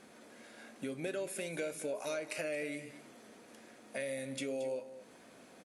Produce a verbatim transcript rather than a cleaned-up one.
your middle finger for I K, and your